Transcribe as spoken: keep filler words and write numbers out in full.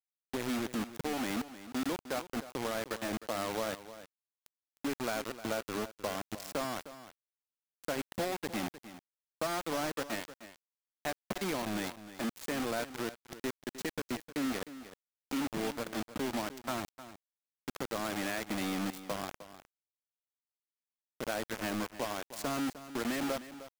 where he was informing, he looked up and saw Abraham far away, with Lazarus by his side. So he called to him, Father Abraham, have pity on me, and send Lazarus to dip the tip of his finger in water and cool my tongue, because I am in agony in this fire. But Abraham replied, Son, remember